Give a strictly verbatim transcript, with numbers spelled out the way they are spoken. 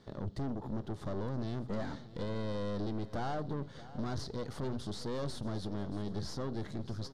O tempo, como tu falou, né, é, é limitado, mas é, foi um sucesso, mais uma, uma edição de Quinto Festival.